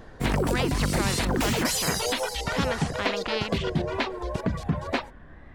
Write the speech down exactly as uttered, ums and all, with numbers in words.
Great surprise and pleasure, sir. Thomas, I'm engaged.